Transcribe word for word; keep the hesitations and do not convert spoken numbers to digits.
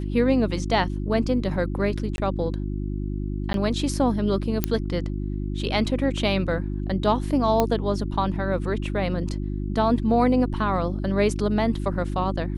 hearing of his death, went into her greatly troubled. And when she saw him looking afflicted, she entered her chamber, and doffing all that was upon her of rich raiment, donned mourning apparel, and raised lament for her father.